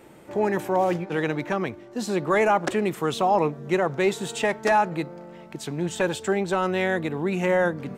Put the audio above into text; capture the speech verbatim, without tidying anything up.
Pointer for all you that are going to be coming. This is a great opportunity for us all to get our bases checked out, get, get some new set of strings on there, get a rehair, get